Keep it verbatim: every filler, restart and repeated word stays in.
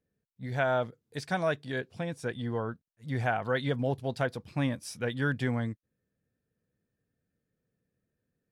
you have, it's kind of like your plants that you are, you have, right? You have multiple types of plants that you're doing.